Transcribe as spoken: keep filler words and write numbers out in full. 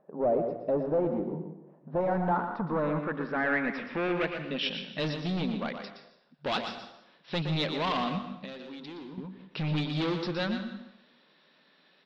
right as they do, they are not to blame for desiring its full recognition as being right. But, thinking it wrong, as we do, can we yield to them?